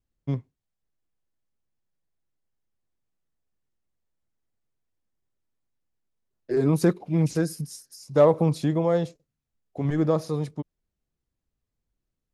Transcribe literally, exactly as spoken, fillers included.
Hum. Eu não sei, não sei se, se dava contigo, mas comigo dá uma sensação, tipo,